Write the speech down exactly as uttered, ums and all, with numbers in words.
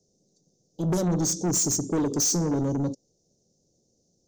Abbiamo discusso su quelle che sono le normative